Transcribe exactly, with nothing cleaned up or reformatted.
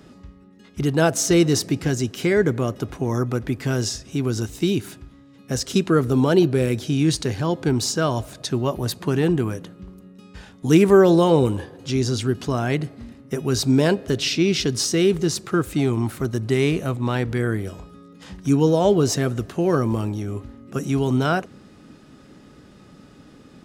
He did not say this because he cared about the poor, but because he was a thief. As keeper of the money bag, he used to help himself to what was put into it. "Leave her alone," Jesus replied. "It was meant that she should save this perfume for the day of my burial. You will always have the poor among you, but you will not